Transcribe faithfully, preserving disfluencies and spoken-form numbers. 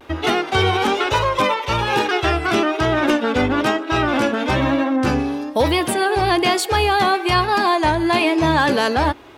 O viață de-aș mai avea, la la la la la.